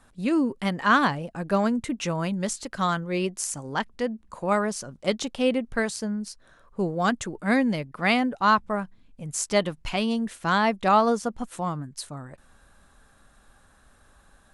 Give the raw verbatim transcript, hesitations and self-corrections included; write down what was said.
You and I are going to join Mister Conread's selected chorus of educated persons who want to earn their grand opera instead of paying five dollars a performance for it.